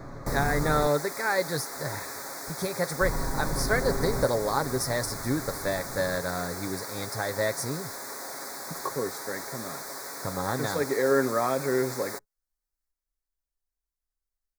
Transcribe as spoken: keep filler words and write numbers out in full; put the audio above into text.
I know, the guy just, uh, he can't catch a break. I'm starting to think that a lot of this has to do with the fact that uh, he was anti-vaccine. Of course, Frank, come on. Come on just now. Just like Aaron Rodgers, like